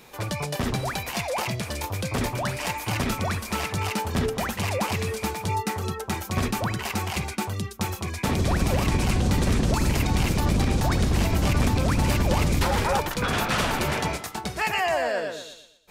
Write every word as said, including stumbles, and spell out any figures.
Finish!